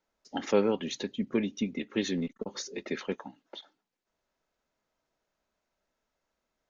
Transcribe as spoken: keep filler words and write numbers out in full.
en faveur du statut politique des prisonniers corses était fréquente.